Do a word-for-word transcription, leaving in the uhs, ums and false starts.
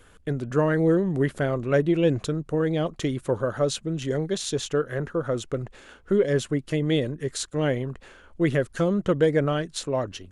In the drawing room we found Lady Linton pouring out tea for her husband's youngest sister and her husband, who, as we came in, exclaimed, "We have come to beg a night's lodging."